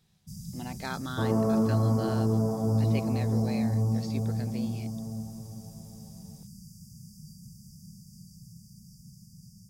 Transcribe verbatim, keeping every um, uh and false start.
When I got mine, I fell in love. I take them everywhere. They're super convenient.